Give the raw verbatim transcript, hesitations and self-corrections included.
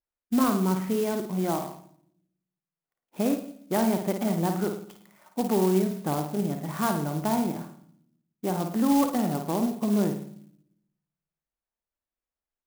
Mammafen och jag. Hej, jag heter Ella Bruck och bor i en stad som heter Hallonberga. Jag har blå ögon och mörk